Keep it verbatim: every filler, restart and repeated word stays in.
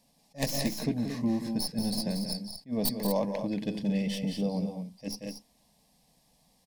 As he couldn't prove his innocence, he was brought to the detonation zone as